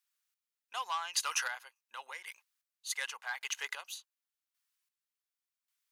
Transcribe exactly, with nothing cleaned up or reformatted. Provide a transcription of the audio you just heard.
No lines, no traffic, no waiting. Schedule package pickups?